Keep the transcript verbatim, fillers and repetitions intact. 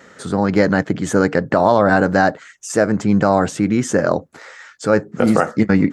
was only getting, I think he said like a dollar out of that seventeen dollar C D sale. So I, right. you know, you,